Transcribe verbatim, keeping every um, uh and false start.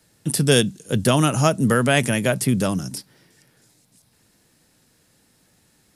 to the a donut hut in Burbank, and I got two donuts.